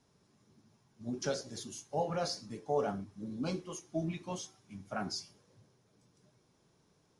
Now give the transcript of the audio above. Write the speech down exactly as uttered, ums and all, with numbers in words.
Muchas de sus obras decoran monumentos públicos en Francia.